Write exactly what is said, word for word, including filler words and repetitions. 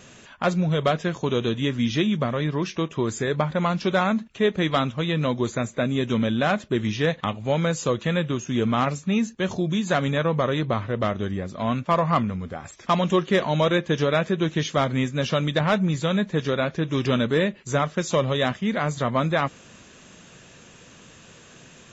از موهبت خدادادی ویژه‌ای برای رشد و توسعه بهره مند شدند که پیوندهای ناگسستنی دو ملت به ویژه اقوام ساکن دو سوی مرز نیز به خوبی زمینه را برای بهره برداری از آن فراهم نموده است. همانطور که آمار تجارت دو کشور نیز نشان می‌دهد میزان تجارت دو جانبه ظرف سالهای اخیر از روند اف...